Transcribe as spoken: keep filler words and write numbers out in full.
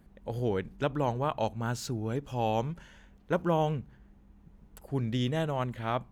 โอ้โหรับรองว่าออกมาสวยผอมรับรองหุ่นดีแน่นอนครับ